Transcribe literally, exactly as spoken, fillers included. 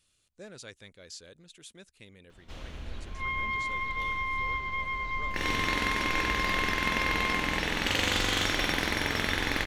Then, as I think I said, Mister Smith came in every morning and has a tremendous outpouring of Florida water and rum.